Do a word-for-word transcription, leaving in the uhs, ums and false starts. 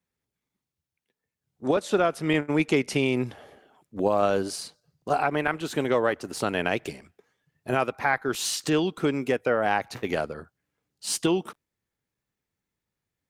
What stood out to me in Week eighteen was, I mean, I'm just going to go right to the Sunday night game, and how the Packers still couldn't get their act together, still